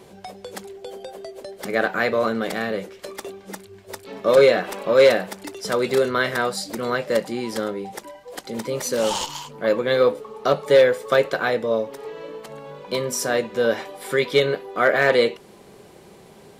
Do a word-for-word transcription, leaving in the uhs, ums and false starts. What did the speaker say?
I got an eyeball in my attic. Oh yeah, oh yeah. That's how we do in my house. You don't like that, do you, zombie? Didn't think so. Alright, we're gonna go up there, fight the eyeball inside the freaking our attic.